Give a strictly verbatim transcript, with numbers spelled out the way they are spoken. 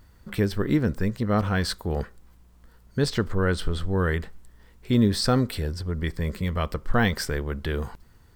Kids were even thinking about high school. Mister Perez was worried. He knew some kids would be thinking about the pranks they would do.